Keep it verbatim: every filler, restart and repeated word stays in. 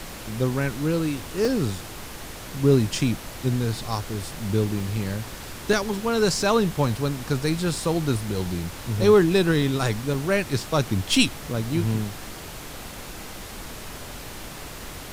the rent really is really cheap in this office building here. That was one of the selling points when, because they just sold this building. Mm-hmm. They were literally like, the rent is fucking cheap. Like you, mm-hmm.